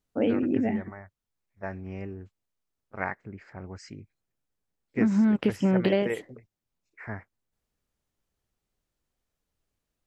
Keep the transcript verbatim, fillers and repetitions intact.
Creo que se Prohibida. llama Daniel Radcliffe, algo así, que es eh, Ujú, que es inglés. precisamente, ajá,